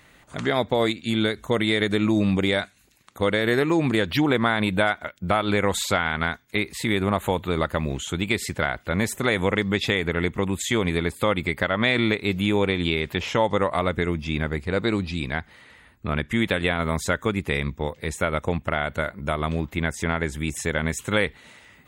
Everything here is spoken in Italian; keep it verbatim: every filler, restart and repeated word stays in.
Abbiamo poi il Corriere dell'Umbria. Corriere dell'Umbria, giù le mani da, dalle Rossana, e si vede una foto della Camusso. Di che si tratta? Nestlé vorrebbe cedere le produzioni delle storiche caramelle e di ore liete, sciopero alla Perugina, perché la Perugina non è più italiana da un sacco di tempo, è stata comprata dalla multinazionale svizzera Nestlé.